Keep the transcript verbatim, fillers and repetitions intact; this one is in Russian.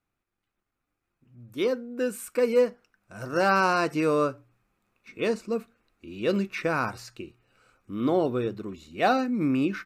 Дедовское радио. Чеслов Янычарский. Новые друзья Мишки.